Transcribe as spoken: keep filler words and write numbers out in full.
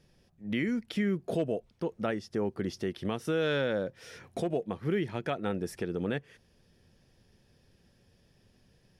琉球古墓と題してお送りしていきます。古墓、まあ、古い墓なんですけれどもね、